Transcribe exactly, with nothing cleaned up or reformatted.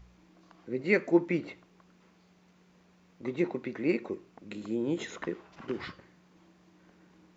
Где купить? Где купить лейку гигиенической душа?